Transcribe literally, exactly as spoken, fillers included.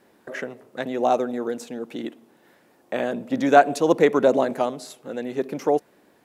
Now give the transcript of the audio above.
and you lather and you rinse and you repeat. And you do that until the paper deadline comes, and then you hit control